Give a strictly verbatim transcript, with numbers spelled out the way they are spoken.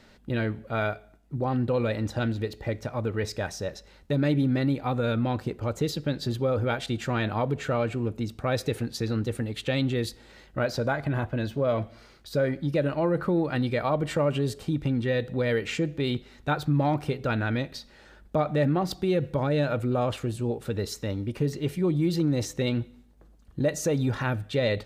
you know, uh, one dollar in terms of its peg to other risk assets. There may be many other market participants as well who actually try and arbitrage all of these price differences on different exchanges, right? So that can happen as well. So you get an oracle and you get arbitragers keeping J E D where it should be. That's market dynamics. But there must be a buyer of last resort for this thing, because if you're using this thing, let's say you have J E D